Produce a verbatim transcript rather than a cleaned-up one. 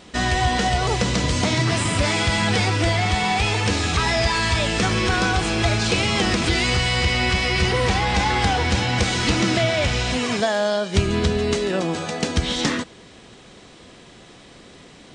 Love you.